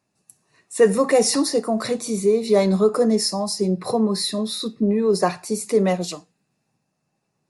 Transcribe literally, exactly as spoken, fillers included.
Cette vocation s'est concrétisée via une reconnaissance et une promotion soutenue aux artistes émergents.